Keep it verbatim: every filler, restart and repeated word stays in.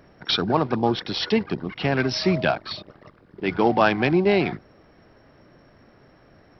ducks are one of the most distinctive of Canada's sea ducks. They go by many names.